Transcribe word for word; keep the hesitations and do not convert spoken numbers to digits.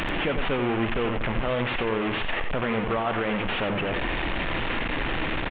Each episode will be filled with compelling stories covering a broad range of subjects.